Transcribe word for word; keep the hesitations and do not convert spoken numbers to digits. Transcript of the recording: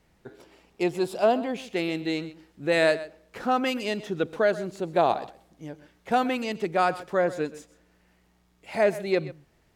is this understanding that coming into the presence of God, you know, coming into God's presence has the